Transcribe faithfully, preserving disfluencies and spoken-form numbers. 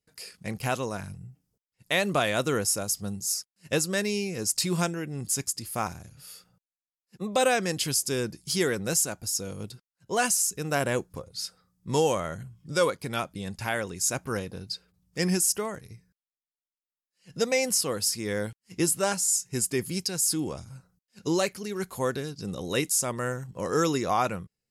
and Catalan, and by other assessments, as many as two hundred sixty-five. But I'm interested, here in this episode, less in that output, more, though it cannot be entirely separated, in his story. The main source here is thus his De Vita Sua, likely recorded in the late summer or early autumn